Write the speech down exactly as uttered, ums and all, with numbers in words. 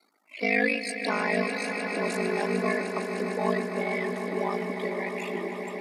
Harry Styles was a member of the boy band One Direction.